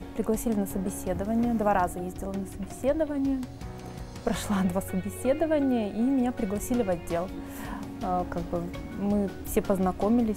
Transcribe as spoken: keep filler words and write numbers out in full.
Пригласили на собеседование, два раза ездила на собеседование, прошла два собеседования, и меня пригласили в отдел. Как бы мы все познакомились,